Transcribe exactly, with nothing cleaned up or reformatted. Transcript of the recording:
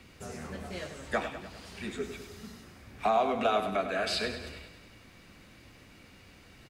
Ja, lieverd. Ja, we blijven bij de S, hè.